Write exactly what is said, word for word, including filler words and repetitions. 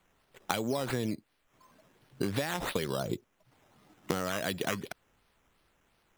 I wasn't vastly right. All right, I, I